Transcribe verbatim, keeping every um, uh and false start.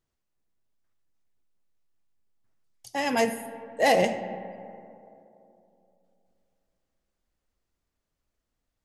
É, mas é.